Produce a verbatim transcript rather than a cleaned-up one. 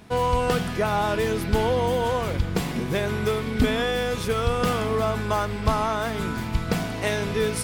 Lord God is more than the measure of my mind, and is